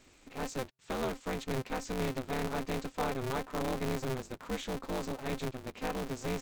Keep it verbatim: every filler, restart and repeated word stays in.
Cassat, fellow Frenchman Casimir de Van identified a microorganism as the crucial causal agent of the cattle disease